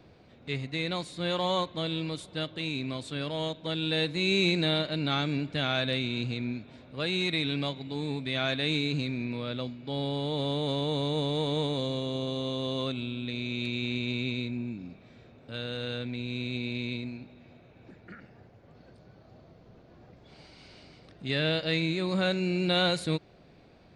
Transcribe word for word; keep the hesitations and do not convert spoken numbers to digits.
اهدنا الصراط المستقيم صراط الذين أنعمت عليهم غير المغضوب عليهم ولا الضالين آمين. يا أيها الناس